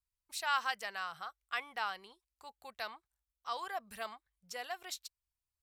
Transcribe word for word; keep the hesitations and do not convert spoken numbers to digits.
अधिकांशाः जनाः अण्डानि, कुक्कुटम्, औरभ्रं, जलवृश्चिकम्